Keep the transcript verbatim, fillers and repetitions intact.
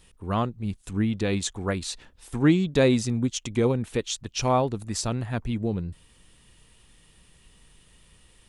Grant me three days' grace, three days in which to go and fetch the child of this unhappy woman."